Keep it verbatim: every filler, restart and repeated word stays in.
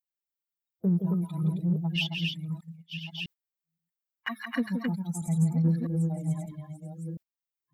Ungefähr wahrscheinlich. Achte darauf, dass deine Wirbelsäule